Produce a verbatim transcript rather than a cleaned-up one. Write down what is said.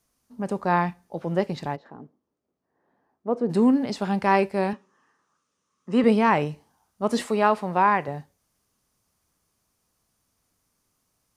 met elkaar op ontdekkingsreis gaan. Wat we doen is we gaan kijken, wie ben jij? Wat is voor jou van waarde?